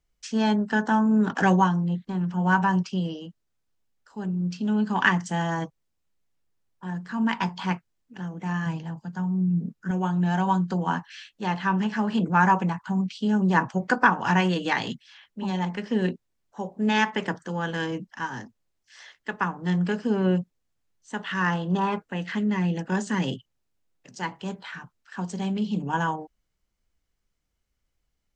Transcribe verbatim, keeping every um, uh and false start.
เที่ยนก็ต้องระวังนิดนึงเพราะว่าบางทีคนที่นู่นเขาอาจจะเอ่อเข้ามาแอ t แทกเราได้เราก็ต้องระวังเนื้อระวังตัวอย่าทำให้เขาเห็นว่าเราเป็นนักท่องเที่ยวอย่าพกกระเป๋าอะไรใหญ่ๆมีอะไรก็คือพกแนบไปกับตัวเลยอ่ากระเป๋าเงินก็คือสะพายแนบไปข้างในแล้วก็ใส่แจ็คเก็ตทับเขาจะได้ไม่เห็นว่าเรา